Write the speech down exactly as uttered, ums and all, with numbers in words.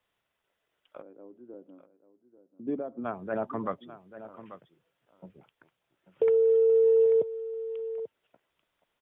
All right, I will do that now. I will do that now. Do that now. Then I'll come back to you. Then I'll come back to you. Okay.